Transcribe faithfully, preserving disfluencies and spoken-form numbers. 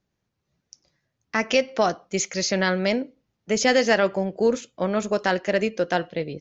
Aquest pot, discrecionalment, deixar desert el concurs o no esgotar el crèdit total previst.